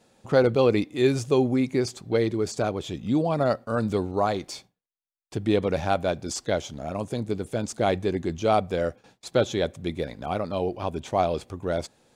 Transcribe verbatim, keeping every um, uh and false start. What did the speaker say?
Credibility is the weakest way to establish it. You want to earn the right to be able to have that discussion. I don't think the defense guy did a good job there, especially at the beginning. Now, I don't know how the trial has progressed.